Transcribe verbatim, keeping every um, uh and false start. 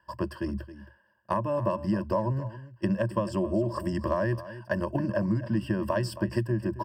betrieb. Aber Barbier Dorn, in etwa so hoch wie breit, eine unermüdliche, weiß bekittelte